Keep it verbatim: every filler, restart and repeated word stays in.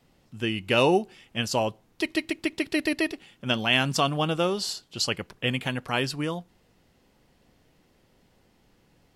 the go, and it's all tick, tick, tick, tick, tick, tick, tick, tick, and then lands on one of those, just like a, any kind of prize wheel.